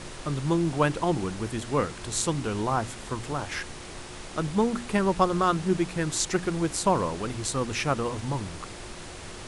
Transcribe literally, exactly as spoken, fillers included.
and Mung went onward with his work to sunder life from flesh. And Mung came upon a man who became stricken with sorrow when he saw the shadow of Mung.